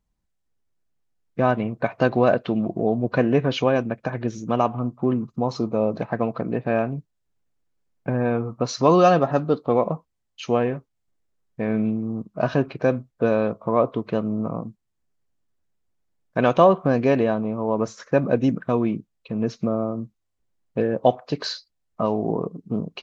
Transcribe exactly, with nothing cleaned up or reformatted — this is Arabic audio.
يعني بتحتاج وقت وم- ومكلفة شوية إنك تحجز ملعب هاندبول في مصر، ده دي حاجة مكلفة يعني. آه، بس برضه يعني بحب القراءة شوية. آم، آخر كتاب آه، قرأته كان كان يعتبر في مجالي يعني، هو بس كتاب قديم قوي، كان اسمه أوبتكس، أو